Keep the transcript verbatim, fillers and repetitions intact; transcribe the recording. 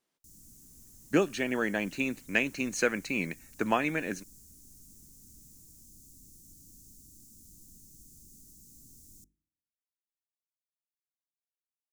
Built January nineteenth, nineteen seventeen, the monument is